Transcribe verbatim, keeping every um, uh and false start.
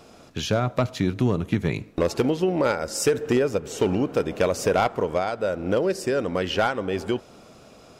já a partir do ano que vem. Nós temos uma certeza absoluta de que ela será aprovada não esse ano, mas já no mês de outubro.